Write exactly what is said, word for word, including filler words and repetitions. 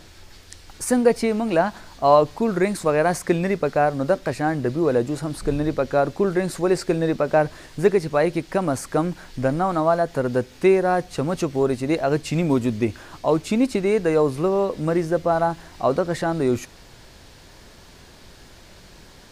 څنګه چې موږ له کول ډرینکس وغیره سکل نه دي پکار نو دغه شان ډبي والا جوس هم سکل نه دي پکار. کول ډرینکس ولې سکل نه دي پکار؟ ځکه چې پای کې کم از کم د نو نه والا تر د تیرہ چمچو پورې چې دی هغه چینی موجود دی او چینی چې دی د یو زړه مریض لپاره او دغه شان د یو